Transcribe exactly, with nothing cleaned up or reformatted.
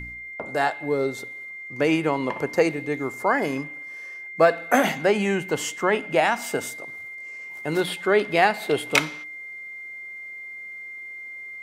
that was made on the potato digger frame, but they used a straight gas system. And this straight gas system